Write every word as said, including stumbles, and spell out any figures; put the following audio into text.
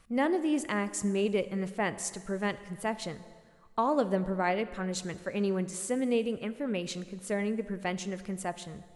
None of these acts made it an offense to prevent conception. All of them provided punishment for anyone disseminating information concerning the prevention of conception.